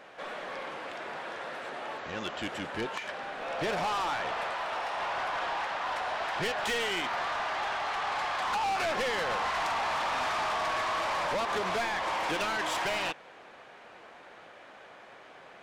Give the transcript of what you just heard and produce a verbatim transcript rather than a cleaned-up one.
And the two two pitch. Hit high. Hit deep. Out of here. Welcome back, Denard Span.